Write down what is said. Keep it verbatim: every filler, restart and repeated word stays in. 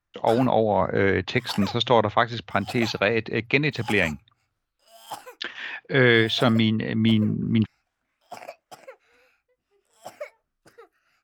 ovenover øh, teksten, så står der faktisk parentes ret øh, genetablering. Øh, så min, min, min